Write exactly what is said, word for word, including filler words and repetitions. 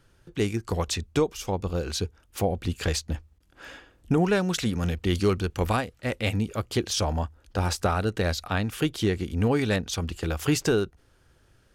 Blikket går til dåbsforberedelse for at blive kristne. Nogle af muslimerne blev hjulpet på vej af Annie og Kjeld Sommer, der har startet deres egen frikirke i Nordjylland, som de kalder Fristedet.